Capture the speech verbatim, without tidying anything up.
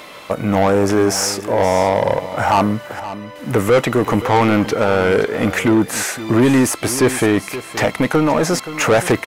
noises or hum. The vertical component uh, includes really specific technical noises, traffic